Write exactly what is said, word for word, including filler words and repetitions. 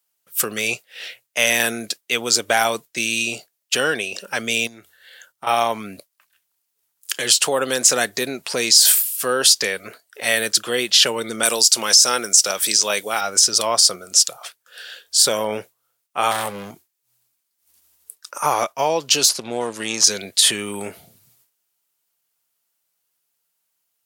for me. And it was about the journey. I mean, um, there's tournaments that I didn't place first in, and it's great showing the medals to my son and stuff. He's like, wow, this is awesome and stuff. So, um, uh, all just the more reason to